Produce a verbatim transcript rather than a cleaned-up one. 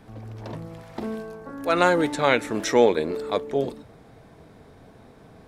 When I retired from trawling, I bought